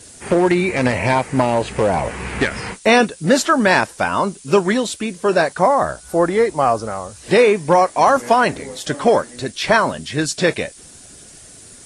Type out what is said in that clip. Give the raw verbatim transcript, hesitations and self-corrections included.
forty and a half miles per hour. Yes. And Mister Math found the real speed for that car. forty-eight miles an hour. Dave brought our findings to court to challenge his ticket.